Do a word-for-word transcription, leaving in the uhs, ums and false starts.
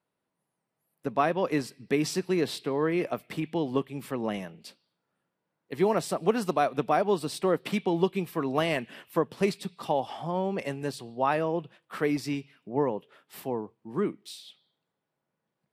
The Bible is basically a story of people looking for land. If you want to, what is the Bible? The Bible is a story of people looking for land, for a place to call home in this wild, crazy world, for roots.